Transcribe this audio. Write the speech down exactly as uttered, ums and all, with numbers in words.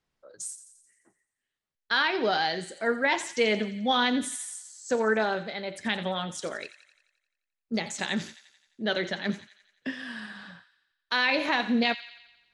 I was arrested once, sort of, and it's kind of a long story. Next time, another time. I have never